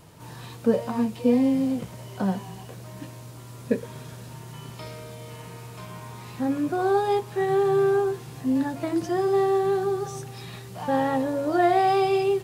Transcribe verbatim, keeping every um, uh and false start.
but I get up. I'm bulletproof, nothing to lose. Fire away.